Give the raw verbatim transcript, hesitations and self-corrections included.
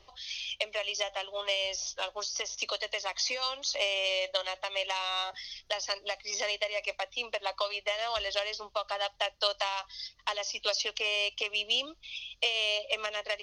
hem realitzat algunes, alguns xicotetes accions, eh, donat també la, la, la crisi sanitària que patim per la covid dinou, aleshores un poc adaptat tot a, a la situació que, que vivim. Eh, hem anat realitzant